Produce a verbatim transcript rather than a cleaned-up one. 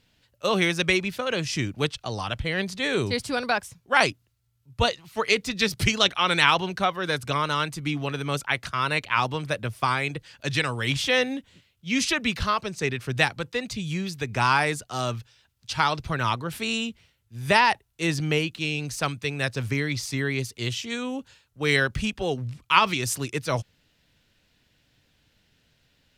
oh, here's a baby photo shoot, which a lot of parents do. Here's two hundred bucks. Right. But for it to just be like on an album cover that's gone on to be one of the most iconic albums that defined a generation, you should be compensated for that. But then to use the guise of child pornography, that is making something that's a very serious issue where people, obviously, it's a